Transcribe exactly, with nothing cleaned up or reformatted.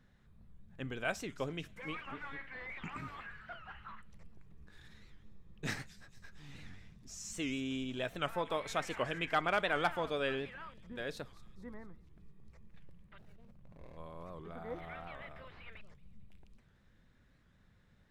En verdad, si coge mi... mi, mi... Si le hace una foto, o sea, si coges mi cámara verán la foto del, de eso. Dime, M. Hola.